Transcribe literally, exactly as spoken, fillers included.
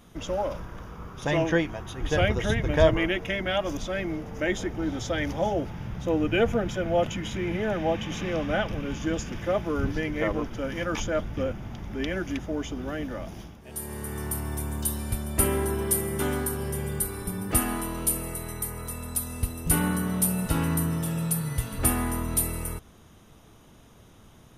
soil. Same so, treatments, except same for the, treatments. The I mean, it came out of the same, basically the same hole. So the difference in what you see here and what you see on that one is just the cover and being able to intercept the, the energy force of the raindrops.